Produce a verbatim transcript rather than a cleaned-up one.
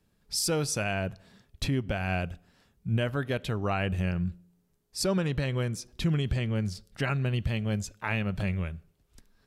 So sad. Too bad. Never get to ride him. So many penguins, too many penguins, drowned many penguins, I am a penguin.